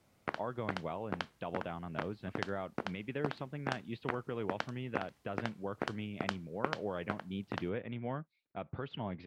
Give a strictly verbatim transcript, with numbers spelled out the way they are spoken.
are going well and double down on those and figure out maybe there's something that used to work really well for me that doesn't work for me anymore, or I don't need to do it anymore. A personal example